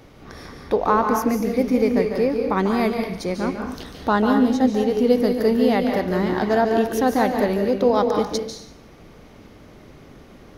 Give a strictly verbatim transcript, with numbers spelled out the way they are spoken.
तो आप इसमें धीरे धीरे करके पानी ऐड कीजिएगा। पानी हमेशा धीरे धीरे करके ही ऐड करना है। अगर आप एक साथ ऐड करेंगे तो आपके